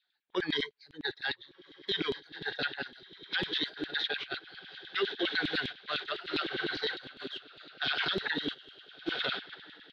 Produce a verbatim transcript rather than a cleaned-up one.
kunne a dinga taji, ido a dinga taka, hanci a dinga shasha, duk waɗannan ba ta Allah ba da zai tambaye su a hankali duka